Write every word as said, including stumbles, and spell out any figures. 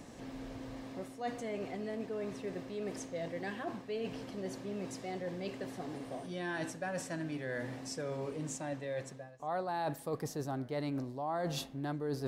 reflecting and then going through the beam expander. Now, how big can this beam expander make the filming volume? Yeah, it's about a centimeter. So inside there, it's about a... Our lab focuses on getting large numbers of